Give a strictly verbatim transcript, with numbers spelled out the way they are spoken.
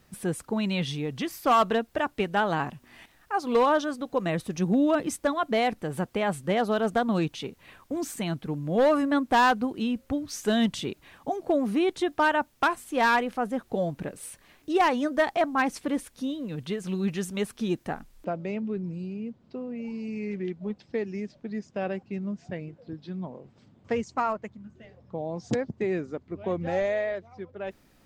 com energia de sobra para pedalar. As lojas do comércio de rua estão abertas até às dez horas da noite. Um centro movimentado e pulsante. Um convite para passear e fazer compras. E ainda é mais fresquinho, diz Lourdes Mesquita. Está bem bonito e muito feliz por estar aqui no centro de novo. Fez falta aqui no centro? Com certeza, para o comércio, para...